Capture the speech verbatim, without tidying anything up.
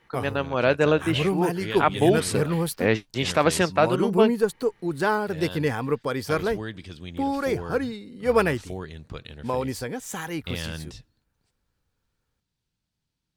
com a minha ओहो! अच्छा, namorada, अच्छा। ela हाम्रो deixou मालीको a मेहनत bolsa. हेर्नुहोस् त। Eh, a gente estava sentado num ban मरुभूमि जस्तो उजाड देखिने And हाम्रो I was परिसरलाई worried because we need a पुरै four, हरियो uh, बनाइदिए। four input म interface. उनीसँग साह्रै खुसी छु। And